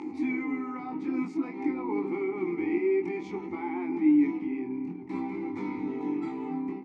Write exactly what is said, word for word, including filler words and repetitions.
To I'll just let go of her, maybe she'll find me again.